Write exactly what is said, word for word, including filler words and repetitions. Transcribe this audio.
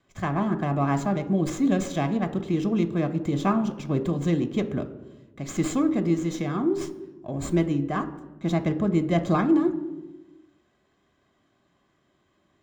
qui travaille en collaboration avec moi aussi. Là, si j'arrive à tous les jours, les priorités changent, je vais étourdir l'équipe. Là. Fait que c'est sûr que des échéances, on se met des dates, que je n'appelle pas des deadlines. Hein?